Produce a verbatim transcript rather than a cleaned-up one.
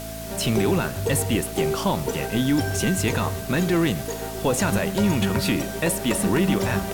请浏览 s b s 点 com 点 a u 闲斜杠 mandarin， 或下载应用程序 S B S Radio App。